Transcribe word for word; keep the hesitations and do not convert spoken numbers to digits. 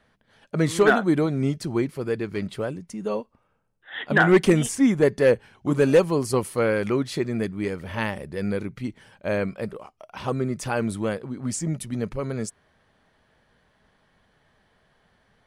I mean, surely no. we don't need to wait for that eventuality, though. I no. mean, we can see that uh, with the levels of uh, load shedding that we have had, and the repeat, um, and how many times we're, we we seem to be in a permanent.